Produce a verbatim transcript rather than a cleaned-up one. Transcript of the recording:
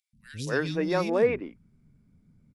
Where's the young lady?